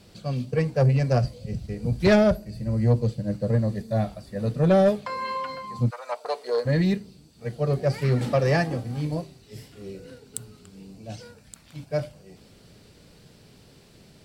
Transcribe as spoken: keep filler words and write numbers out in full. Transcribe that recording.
Son treinta viviendas este, nucleadas, que si no me equivoco es en el terreno que está hacia el otro lado, que es un terreno propio de Mevir. Recuerdo que hace un par de años vinimos, este, las chicas